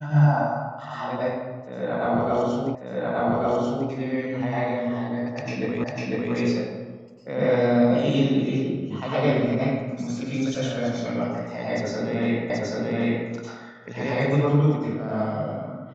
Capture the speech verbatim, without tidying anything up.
حاجات أو أو أو أو صوت كبير منها حاجة حاجات هتبقى كوي هتبقى كويسة. آآ إيه ال إيه ال الحاجة اللي هناك بس في مستشفى في نفس الوقت، الحاجة الصيدلية الصيدلية الحاجات دي برضه بتبقى